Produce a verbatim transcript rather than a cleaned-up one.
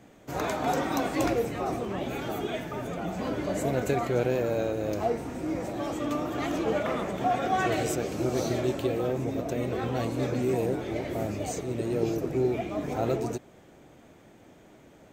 Senatorkare gurigii ayaa muuqata in xubnaha U D A uu aaminsan yahay uu xaaladda